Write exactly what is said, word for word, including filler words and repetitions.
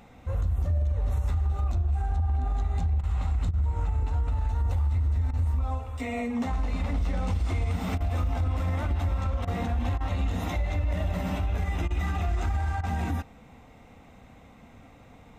Not even joking, don't know where I'm going, I'm not even scared. Baby, I'm alive.